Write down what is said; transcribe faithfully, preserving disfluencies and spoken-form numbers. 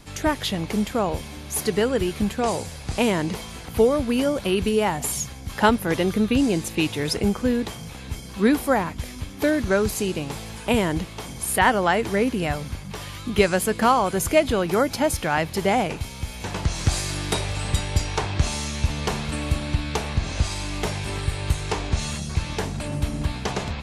traction control, stability control, and four-wheel A B S. Comfort and convenience features include roof rack, third row seating, and satellite radio. Give us a call to schedule your test drive today.